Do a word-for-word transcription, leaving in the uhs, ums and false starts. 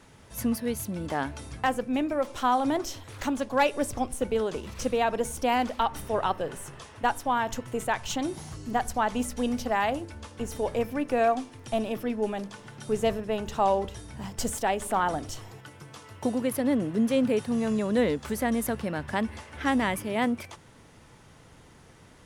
승소했습니다. As a member of parliament comes a great responsibility to be able to stand up for others. That's why I took this action. That's why this win today is for every girl and every woman who has ever been told to stay silent. 고국에서는 문재인 대통령이 오늘 부산에서 개막한 한아세안 특